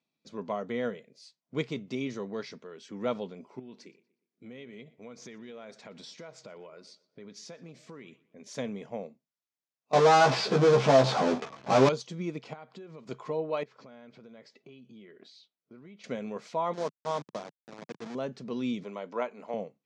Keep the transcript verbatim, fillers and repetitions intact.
were barbarians, wicked Daedra worshippers who reveled in cruelty. Maybe, once they realized how distressed I was, they would set me free and send me home. Alas, it was a false hope. I was to be the captive of the Crowwife clan for the next eight years. The Reachmen were far more complex than I had been led to believe in my Breton home.